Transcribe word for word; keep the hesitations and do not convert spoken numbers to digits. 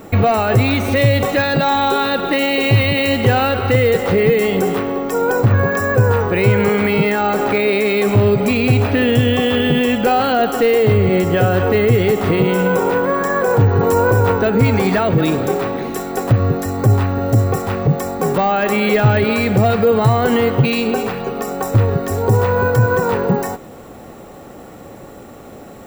बारी से चलाते जाते थे, प्रेम में आके वो गीत गाते जाते थे। तभी लीला हुई, बारी आई भगवान की,